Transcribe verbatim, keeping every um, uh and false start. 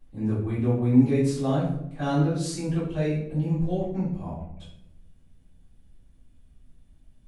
In the widow Wingate's life, candles seem to play an important part.